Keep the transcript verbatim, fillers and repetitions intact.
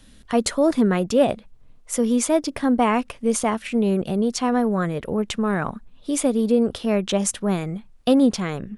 I told him I did, so he said to come back this afternoon anytime I wanted or tomorrow. He said he didn't care just when, anytime.